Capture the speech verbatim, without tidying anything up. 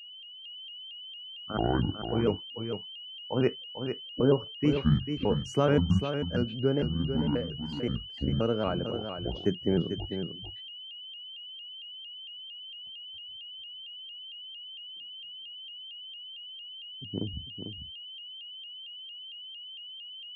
O yok, o yok. O de, o de, o yok değil, değil. O Slaven, Slaven dönem, döneme şey, şey barı galiba, galiba. Ettiğimiz, ettiğimiz.